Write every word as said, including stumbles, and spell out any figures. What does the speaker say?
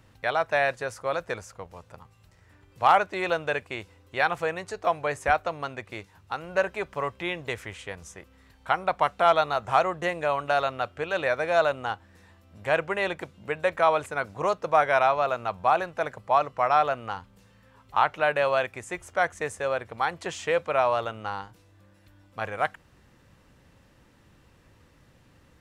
ఎలా తయారు చేసుకోవాలో తెలుసుకోబోతున్నాం. భారతీయులందరికీ ఎనభై నుంచి తొంభై శాతం మందికి అందరికీ ప్రోటీన్ డెఫిషియన్సీ. కండ పట్టాలన్నా, దారుఢ్యంగా ఉండాలన్నా, పిల్లలు ఎదగాలన్నా, గర్భిణీలకి బిడ్డకు కావాల్సిన గ్రోత్ బాగా రావాలన్నా, బాలింతలకు పాలు పడాలన్నా, ఆటలాడేవారికి, సిక్స్ ప్యాక్స్ చేసేవారికి మంచి షేప్ రావాలన్నా, మరి రక్